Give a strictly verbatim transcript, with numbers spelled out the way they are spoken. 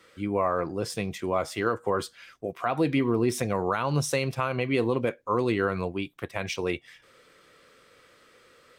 you are listening to us here. Of course, we'll probably be releasing around the same time, maybe a little bit earlier in the week, potentially.